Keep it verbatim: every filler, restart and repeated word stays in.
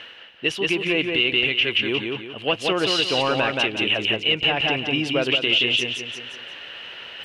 This will give you a big picture view of what sort of storm activity has been impacting these weather stations